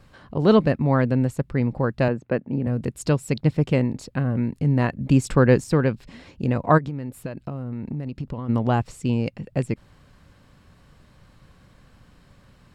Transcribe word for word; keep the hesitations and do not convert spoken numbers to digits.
a little bit more than the Supreme Court does, but, you know, that's still significant um, in that these sort of, sort of, you know, arguments that um, many people on the left see as